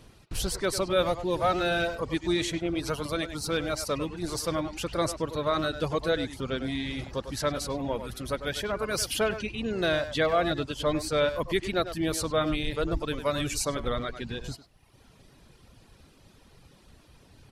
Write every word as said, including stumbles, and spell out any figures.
Wszystkie osoby ewakuowane, opiekuje się nimi Zarządzanie Kryzysowe Miasta Lublin, zostaną przetransportowane do hoteli, którymi podpisane są umowy w tym zakresie. Natomiast wszelkie inne działania dotyczące opieki nad tymi osobami będą podejmowane już od samego rana, kiedy